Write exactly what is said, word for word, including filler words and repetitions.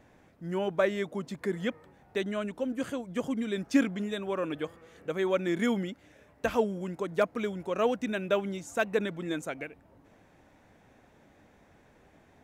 ñoo bàyyeekoo ci kër yëpp te ñooñu comme joxe joxuñu leen cër bi ñu leen waroon a jox dafay war ne réew mi taxawu wuñ ko jàppale wuñ ko rawatina ndaw ñi sàggane buñ leen sàggane